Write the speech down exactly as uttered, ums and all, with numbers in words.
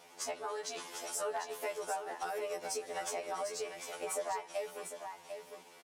Technology, it's not about federal government owning a particular technology, it's about every